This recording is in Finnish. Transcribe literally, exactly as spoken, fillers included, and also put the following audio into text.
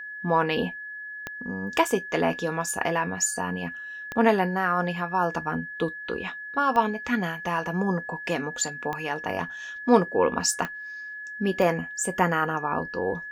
moni käsitteleekin omassa elämässään ja monelle nämä on ihan valtavan tuttuja. Mä avaan ne tänään täältä mun kokemuksen pohjalta ja mun kulmasta, miten se tänään avautuu